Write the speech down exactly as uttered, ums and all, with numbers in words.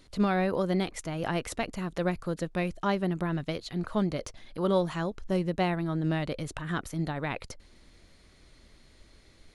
Tomorrow or the next day, I expect to have the records of both Ivan Abramovich and Condit. It will all help, though the bearing on the murder is perhaps indirect.